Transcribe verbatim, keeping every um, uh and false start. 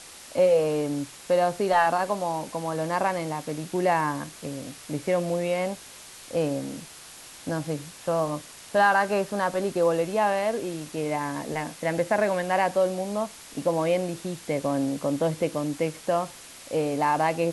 Eh, pero sí, la verdad, como, como lo narran en la película, eh, lo hicieron muy bien. Eh, no sé, yo, yo la verdad que es una peli que volvería a ver y que la, la- se la empecé a recomendar a todo el mundo. Y como bien dijiste, con, con todo este contexto, eh, la verdad que